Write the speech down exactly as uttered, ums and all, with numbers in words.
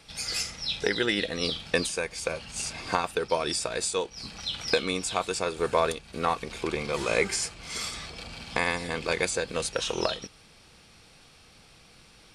They really eat any insects that's half their body size, so that means half the size of their body, not including the legs. And like I said, no special light.